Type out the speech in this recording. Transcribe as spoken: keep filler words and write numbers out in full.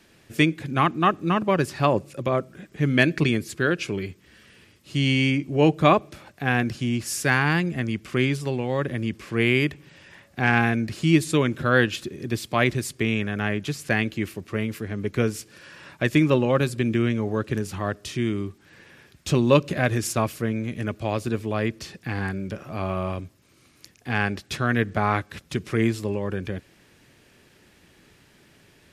Think not, not, not about his health, about him mentally and spiritually. He woke up and he sang and he praised the Lord and he prayed, and he is so encouraged despite his pain. And I just thank you for praying for him, because I think the Lord has been doing a work in his heart too, to look at his suffering in a positive light and uh, and turn it back to praise the Lord and to